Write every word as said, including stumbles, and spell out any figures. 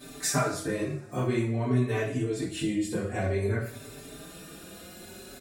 ex-husband of a woman that he was accused of having an affair